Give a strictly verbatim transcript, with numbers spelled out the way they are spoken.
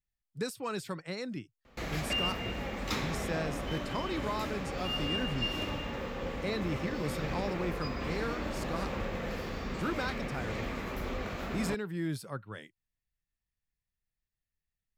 This one is from Andy in Scotland. He says, the Tony Robbins of the interview. Andy here listening all the way from Ayr, Scotland. Drew McIntyre. These interviews are great.